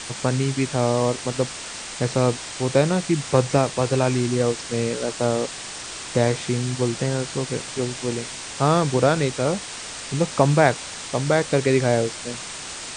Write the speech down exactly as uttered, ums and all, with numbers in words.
Funny भी था और मतलब ऐसा होता है ना कि बदला बदला ले लिया उसने ऐसा। डैशिंग बोलते हैं उसको, क्या जो भी बोले। हाँ बुरा नहीं था, मतलब कमबैक कमबैक करके दिखाया उसने।